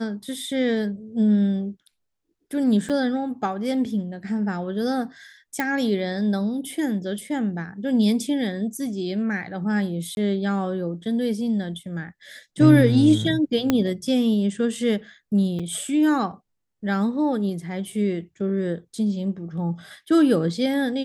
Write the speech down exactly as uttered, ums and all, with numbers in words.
嗯，就是嗯，就是你说的那种保健品的看法，我觉得家里人能劝则劝吧，就年轻人自己买的话，也是要有针对性的去买。就是医嗯生给你的建议，说是你需要，然后你才去就是进行补充。就有些那